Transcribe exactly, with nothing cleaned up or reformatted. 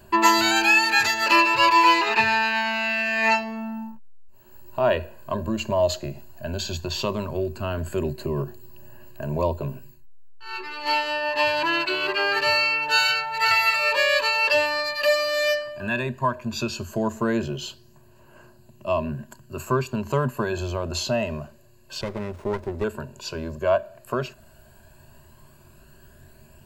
Hi, I'm Bruce Malski, and this is the Southern Old Time Fiddle Tour, and welcome. And that eight part consists of four phrases. Um, the first and third phrases are the same. Second and fourth are different. So you've got first